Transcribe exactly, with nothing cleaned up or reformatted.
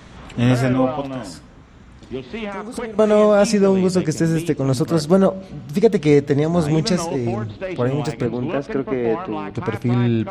en ese nuevo podcast. Bueno, ha sido un gusto que estés este con nosotros. Bueno, fíjate que teníamos muchas, eh, por ahí muchas preguntas. Creo que tu, tu perfil